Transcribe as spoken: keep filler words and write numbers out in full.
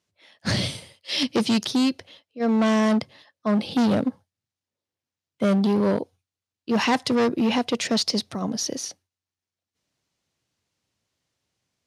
If you keep your mind on Him, then you will you have to you have to trust His promises.